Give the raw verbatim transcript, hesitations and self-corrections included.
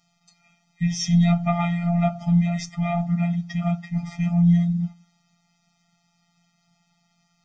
Il signa par ailleurs la première histoire de la littérature féronienne.